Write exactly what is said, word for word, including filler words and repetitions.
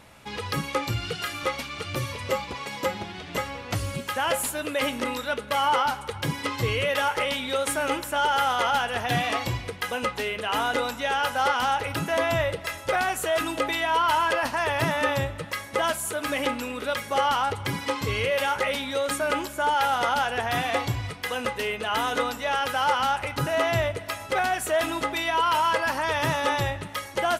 दस मैनू रब्बा तेरा इयो संसार है, बंदे नालों ज्यादा इत्ते पैसे नू प्यार है। दस मैनू रब्बा तेरा इयो संसार है, बंदे नालों ज्यादा इत्ते पैसे नू प्यार है।